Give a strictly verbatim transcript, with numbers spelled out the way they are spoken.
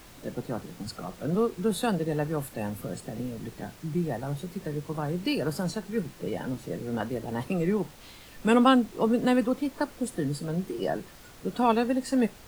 på teatervetenskapen. Då, då sönderdelar vi ofta en föreställning i olika delar och så tittar vi på varje del och sen sätter vi ihop det igen och ser hur de här delarna hänger ihop. Men om man, om, när vi då tittar på kostym som en del, då talar vi liksom mycket